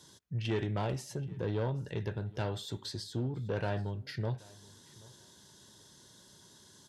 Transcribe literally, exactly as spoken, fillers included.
Gieri Meissen da Glion ei daventaus successur da Raimund Schnott.